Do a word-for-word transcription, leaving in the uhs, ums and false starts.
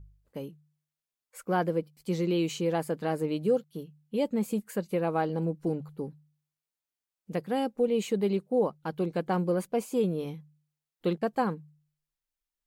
складывать в тяжелеющие раз от раза ведерки и относить к сортировальному пункту. До края поля еще далеко, а только там было спасение. Только там.